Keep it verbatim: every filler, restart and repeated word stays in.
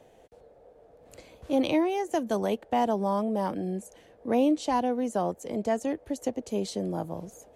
In areas of the lake bed along mountains, rain shadow results in desert precipitation levels.